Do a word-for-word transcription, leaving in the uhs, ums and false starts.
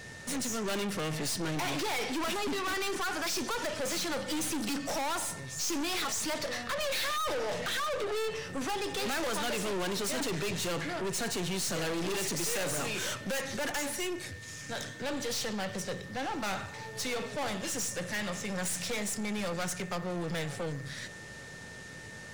Isn't even running for office, my uh, yeah, you are not even running for office. She got the position of E C because she may have slept. I mean, how? How do we relegate? Mine was not even one. It was such a big job with such a huge salary. It needed to be several. But but I think. Now, let me just share my perspective. Remember, to your point, this is the kind of thing that scares many of us capable women from